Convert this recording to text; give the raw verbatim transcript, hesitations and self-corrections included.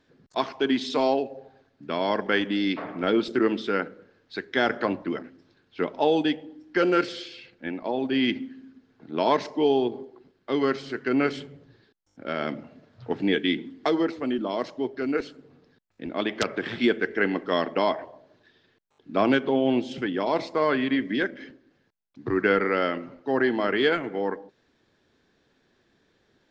agter die saal, daar by die Nylstroom se se kerkkantoor. So al die kinders en al die laerskoolouers se kinders, uh, of nee, die ouers van die laerskoolkinders en al die kategete kry mekaar daar. Dan het ons verjaarsdag hierdie week. Broeder uh, Corrie Marie word